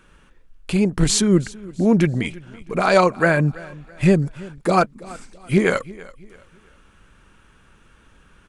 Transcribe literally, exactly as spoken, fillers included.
Cain pursued, wounded me, but I outran him, got here.